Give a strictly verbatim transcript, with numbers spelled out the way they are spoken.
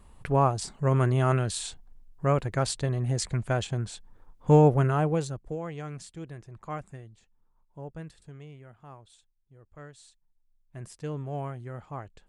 It was Romanianus, wrote Augustine in his Confessions, who, when I was a poor young student in Carthage, opened to me your house, your purse, and still more your heart.